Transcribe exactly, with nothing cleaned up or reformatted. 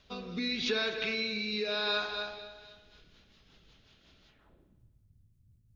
شقيا